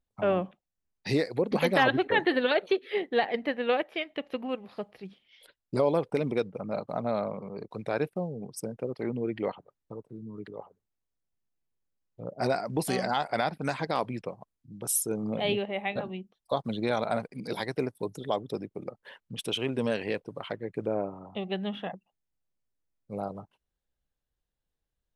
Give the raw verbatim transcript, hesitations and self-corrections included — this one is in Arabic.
اه. اه. هي برضو حاجه انت على فكرة عبيطه. انت دلوقتي، لا انت دلوقتي انت بتجبر بخاطري. لا والله بتكلم بجد، انا انا كنت عارفها وسنه ثلاث عيون ورجل واحده، ثلاث عيون ورجل واحده. انا بصي، اه. انا ع- أنا عارف انها حاجه عبيطه، بس م- ايوه، هي حاجة م- عبيطة. صح، مش جايه على انا الحاجات اللي في وزير العبيطه دي كلها، مش تشغيل دماغ، هي بتبقى حاجه كده. بجد مش عارفة. لا لا.